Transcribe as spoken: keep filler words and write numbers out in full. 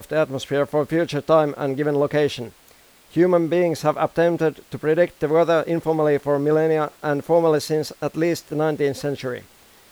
of the atmosphere for future time and given location. Human beings have attempted to predict the weather informally for millennia and formally since at least the nineteenth century.